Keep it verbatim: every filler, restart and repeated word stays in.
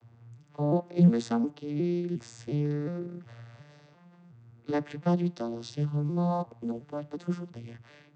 Oh, il me semble qu'il fait euh, la plupart du temps dans ses romans, non pas, pas toujours d'ailleurs,